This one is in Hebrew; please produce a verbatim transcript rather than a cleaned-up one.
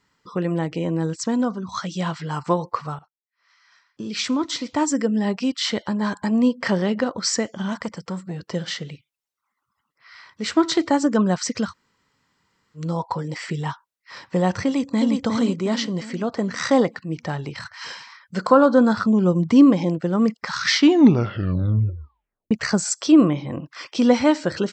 יכולים להגן על עצמנו, אבל הוא חייב לעבור כבר. לשמוט שליטה זה גם להגיד שאני כרגע עושה רק את הטוב ביותר שלי. לשמוט שליטה זה גם להפסיק למנוע כל נפילה, ולהתחיל להתנהל מתוך הידיעה שנפילות הן חלק מתהליך, וכל עוד אנחנו לומדים מהן ולא מתכחשים להן, מתחזקים מהן, כי להפך,